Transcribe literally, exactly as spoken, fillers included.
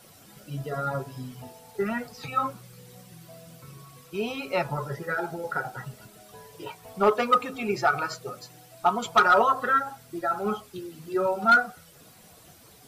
Villavicencio y, eh, por decir algo, Cartagena. Bien, no tengo que utilizarlas todas. Vamos para otra, digamos, idioma